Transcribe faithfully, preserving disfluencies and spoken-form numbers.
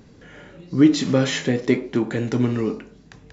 Which Bus should I Take to Cantonment Road